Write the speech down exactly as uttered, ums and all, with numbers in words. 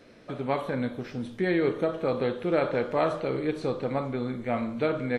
Apsaimniekošanas pieejot kapitāla daļu turētāju pārstāvju ieceltam atbildīgām darbiniekiem